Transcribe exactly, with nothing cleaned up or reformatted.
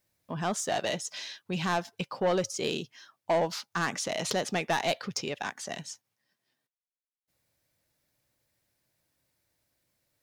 health service, we have equality of access. Let's make that equity of access.